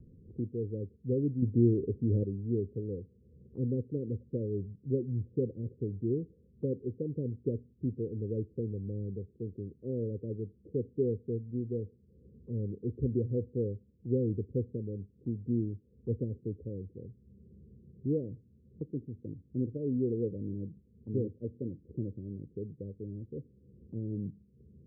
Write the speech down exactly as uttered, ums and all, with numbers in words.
people's like, what would you do if you had a year to live? And that's not necessarily what you should actually do, but it sometimes gets people in the right frame of mind of thinking, oh, like I would quit this or do this. And it can be a helpful way to push someone to do what's actually calling for them. Yeah, that's interesting. I mean, if I had a year to live, I mean, I'd, I, mean, I'd spend a ton of time with my kids back in Russia. Um,